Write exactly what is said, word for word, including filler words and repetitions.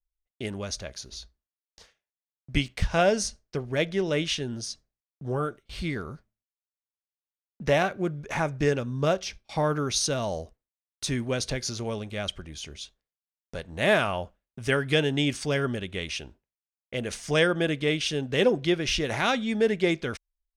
in West Texas. Because the regulations weren't here, that would have been a much harder sell to West Texas oil and gas producers. But now they're going to need flare mitigation. And if flare mitigation, they don't give a shit how you mitigate their